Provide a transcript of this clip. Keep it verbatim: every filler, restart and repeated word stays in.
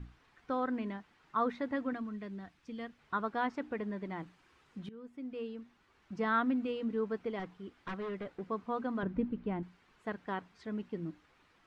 തോർണിന് ഔഷധഗുണമുണ്ടെന്ന് ചിലർ അവകാശപ്പെടുന്നതിനാൽ ജ്യൂസിൻ്റെയും ജാമിൻ്റെയും രൂപത്തിലാക്കി അവയുടെ ഉപഭോഗം വർദ്ധിപ്പിക്കാൻ സർക്കാർ ശ്രമിക്കുന്നു.